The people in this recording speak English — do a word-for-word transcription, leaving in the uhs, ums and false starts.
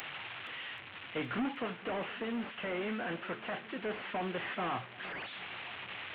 A group of dolphins came and protected us from the sharks.